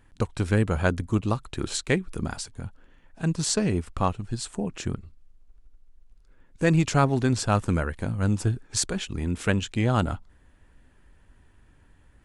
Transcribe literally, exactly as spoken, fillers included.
Doctor Weber had the good luck to escape the massacre and to save part of his fortune. Then he traveled in South America, and especially in French Guiana.